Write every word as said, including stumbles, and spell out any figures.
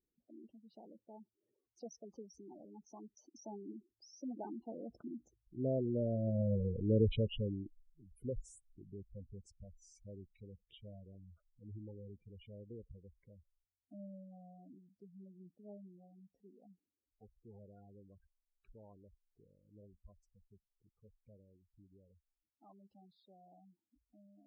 kanske kör lite tröskeltusingar eller något sånt som, som ibland har åtkommit. Men eh, när du kört som flest det kvalitetspass har du kunnat köra, eller hur många har du kunnat köra då per vecka? Eh, det har inte varit mer än tre. Och då har det även varit kvalet eh, långpass för sitt kortare än tidigare? Ja, men kanske eh,